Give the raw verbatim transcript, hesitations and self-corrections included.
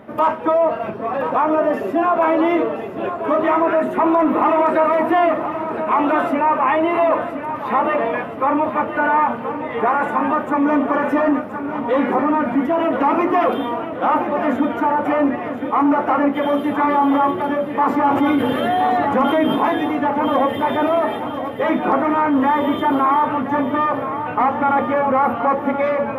রাষ্ট্র বাংলাদেশ সেনাবাহিনীর প্রতি আমাদের সম্মান ভালোবাসা রয়েছে। আমরা সেনাবাহিনীরও সাবেক কর্মকর্তারা যারা সংবাদ সম্মেলন করেছেন এই ঘটনার বিচারের দাবিতে রাজপথে সোচ্চার আছেন, আমরা তাদেরকে বলতে চাই আমরা আপনাদের পাশে আছি। যতই ভয়ভীতি দেখানো হোক না কেন, এই ঘটনার ন্যায় বিচার না হওয়া পর্যন্ত আপনারা কেউ রাজপথ থেকে